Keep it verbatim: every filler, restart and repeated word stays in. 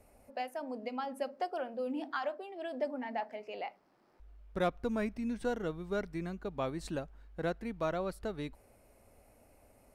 रुपयाचा मुद्देमाल जप्त करून दोन्ही आरोपींविरुद्ध गुन्हा दाखल केलाय। प्राप्त माहितीनुसार रविवार दिनांक बावीस ला रात्री बारा वाजता वेग